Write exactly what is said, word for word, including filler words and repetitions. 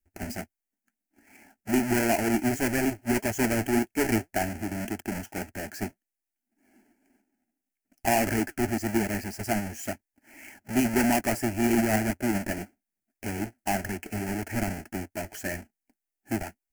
jolla oli isoveli, joka soveltui erittäin hyvin tutkimuskohteeksi. Alrik tuhisi viereisessä sängyssä. Viggo makasi hiljaa ja kuunteli. Ei, Alrik ei ollut herännyt piippaukseen. Hyvä,